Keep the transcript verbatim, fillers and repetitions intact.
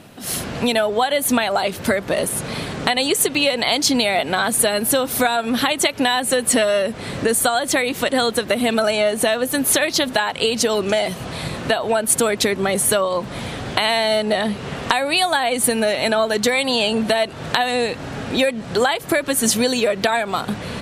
you know, what is my life purpose? And I used to be an engineer at NASA, and so from high-tech NASA to the solitary foothills of the Himalayas, I was in search of that age-old myth that once tortured my soul. And I realized in the in all the journeying that I, your life purpose is really your dharma.